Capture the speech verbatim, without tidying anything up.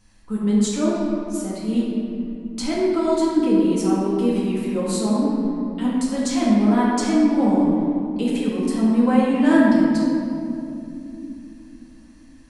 "Good minstrel," said he, "ten golden guineas I will give you for your song, and to the ten will add ten more, if you will tell me where you learned it."